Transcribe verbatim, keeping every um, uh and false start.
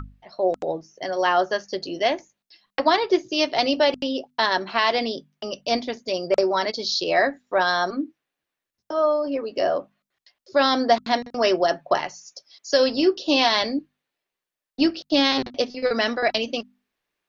holds and allows us to do this. I wanted to see if anybody um, had anything interesting they wanted to share from, oh, here we go, from the Hemingway WebQuest. So you can, you can, if you remember anything